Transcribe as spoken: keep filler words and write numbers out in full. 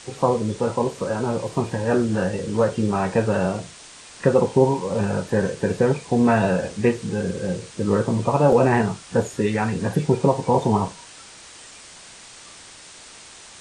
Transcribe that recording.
فرصة صعبة بالنسبة لي خالص. يعني أنا أصلا شغال دلوقتي مع كذا كذا دكتور آه، في في ريسيرش، هم بيز في الولايات المتحدة وأنا هنا، بس يعني مفيش مشكلة في التواصل معاهم.